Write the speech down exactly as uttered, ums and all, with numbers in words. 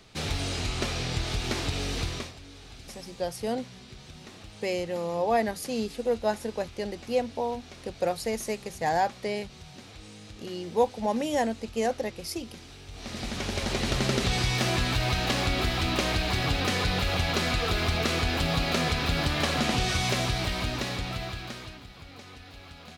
esa situación. Pero bueno, sí, yo creo que va a ser cuestión de tiempo, que procese, que se adapte. Y vos como amiga no te queda otra que sí.